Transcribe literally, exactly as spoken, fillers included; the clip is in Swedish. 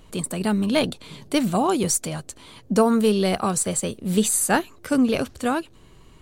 Instagram-inlägg, det var just det att de ville avsäga sig vissa kungliga uppdrag